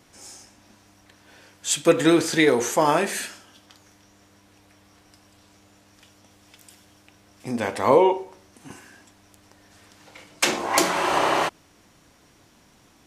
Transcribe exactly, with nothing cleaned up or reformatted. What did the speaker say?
Super Glue three oh five in that hole.